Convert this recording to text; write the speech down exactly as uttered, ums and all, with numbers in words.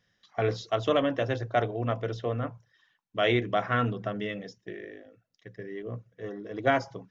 Al, al solamente hacerse cargo una persona, va a ir bajando también, este, ¿qué te digo? El, el gasto.